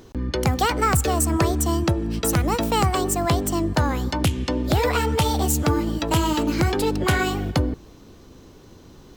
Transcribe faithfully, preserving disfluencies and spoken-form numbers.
Don't get lost cause I'm waiting. Summer feelings are waiting, boy. You and me is more than a hundred miles.